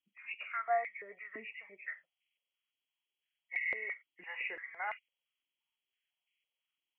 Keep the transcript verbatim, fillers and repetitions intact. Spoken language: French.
tout ce travail de d'éveil spirituel. Et j'achemine là.